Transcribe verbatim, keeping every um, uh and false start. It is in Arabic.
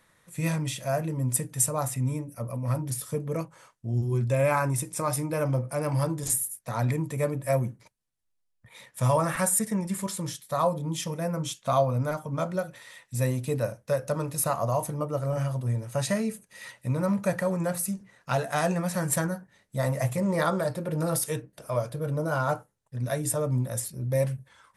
فيها مش اقل من ست سبع سنين ابقى مهندس خبره. وده يعني ست سبع سنين ده لما ابقى انا مهندس اتعلمت جامد قوي. فهو انا حسيت ان دي فرصه مش تتعوض، ان دي شغلانه مش تتعوض، ان انا اخد مبلغ زي كده تمن تسع اضعاف المبلغ اللي انا هاخده هنا. فشايف ان انا ممكن اكون نفسي على الاقل مثلا سنه، يعني اكني يا عم اعتبر ان انا سقطت او اعتبر ان انا قعدت لاي سبب من الاسباب،